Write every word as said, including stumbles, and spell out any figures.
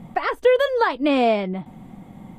Faster than lightning!